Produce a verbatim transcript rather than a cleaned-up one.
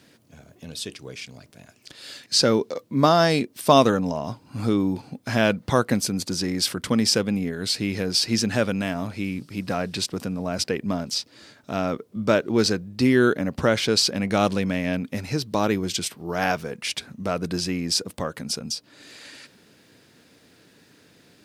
uh, in a situation like that. So my father-in-law, who had Parkinson's disease for twenty-seven years, he has he's in heaven now. He he died just within the last eight months, uh, but was a dear and a precious and a godly man, and his body was just ravaged by the disease of Parkinson's.